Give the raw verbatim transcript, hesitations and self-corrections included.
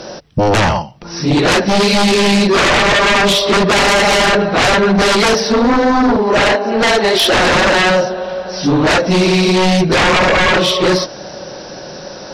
سیرتی داشت که بر پرده صورت ننشست، صورتی داشت که